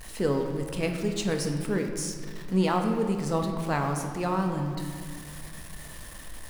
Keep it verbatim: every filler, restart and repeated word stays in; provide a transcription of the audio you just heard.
filled with carefully chosen fruits, and the other with the exotic flowers of the island.